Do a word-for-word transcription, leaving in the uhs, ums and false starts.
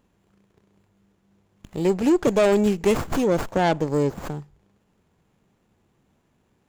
люблю когда у них гостила складываются